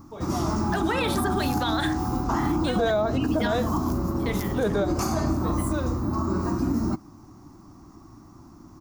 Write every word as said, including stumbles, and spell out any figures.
哎，我也是最后一棒，因为我比较好，确实。对对，每次。